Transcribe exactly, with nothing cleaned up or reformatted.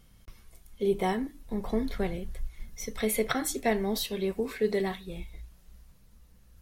Les dames, en grande toilette, se pressaient principalement sur les roufles de l'arrière.